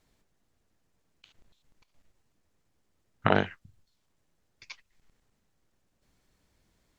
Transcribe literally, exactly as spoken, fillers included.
أيوة.